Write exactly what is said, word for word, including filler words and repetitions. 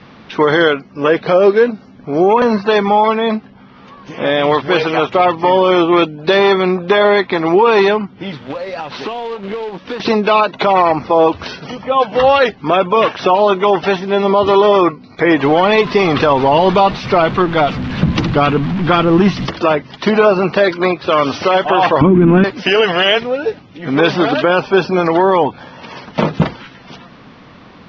So we're here at Lake Hogan Wednesday morning, and we're fishing the Star Bowlers with Dave and Derek and William. He's way out there. solid gold fishing dot com, folks. You go, boy. My book, Solid Gold Fishing in the Mother Lode, page one eighteen, tells all about the striper. Got got a, got at least like two dozen techniques on the striper oh, for Hogan Lake. Feeling red with it? You and this is the best fishing in the world.